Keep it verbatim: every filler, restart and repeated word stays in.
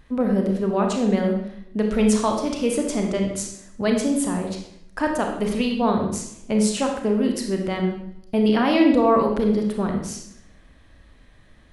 neighborhood of the watermill, the prince halted his attendants, went inside, cut up the three wands, and struck the roots with them, and the iron door opened at once.